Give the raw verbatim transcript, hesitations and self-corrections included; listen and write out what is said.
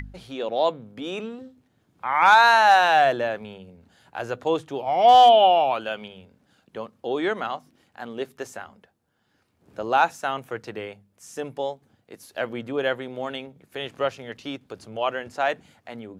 Rabbil Alameen, as opposed to Alameen. Don't owe your mouth and lift the sound. The last sound for today, simple. It's, we do it every morning. You finish brushing your teeth, put some water inside, and you